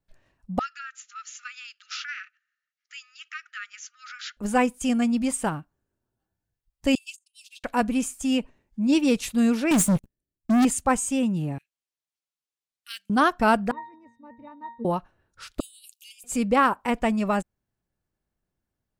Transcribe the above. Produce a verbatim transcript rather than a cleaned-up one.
богатство в своей душе, ты никогда не сможешь взойти на небеса. Ты не сможешь обрести ни вечную жизнь, ни спасение. Однако, даже несмотря на то, что для тебя это невозможно,